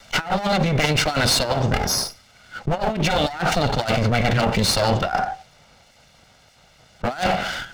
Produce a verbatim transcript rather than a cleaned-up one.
How long have you been trying to solve this? What would your life look like if we could help you solve that? Right?